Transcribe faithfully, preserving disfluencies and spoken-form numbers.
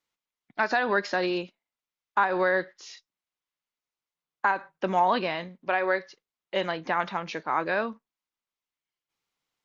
Outside of work study, I worked at the mall again, but I worked in like downtown Chicago.